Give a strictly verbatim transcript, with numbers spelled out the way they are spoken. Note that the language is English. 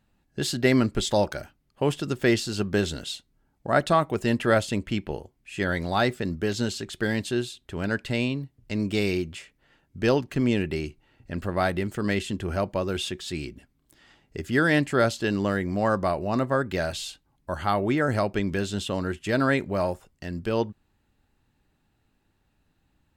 This is Damon Pistolka, host of The Faces of Business, where I talk with interesting people, sharing life and business experiences to entertain, engage, build community, and provide information to help others succeed. If you're interested in learning more about one of our guests or how we are helping business owners generate wealth and build